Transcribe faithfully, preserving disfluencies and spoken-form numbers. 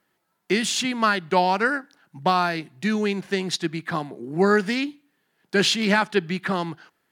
Is she my daughter by doing things to become worthy? Does she have to become